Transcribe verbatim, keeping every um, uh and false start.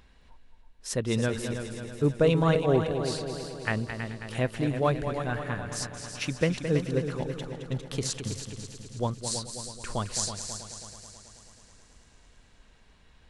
said Inoki, "Obey my orders," and, carefully wiping her hands, she bent over the cot and kissed me, once, twice.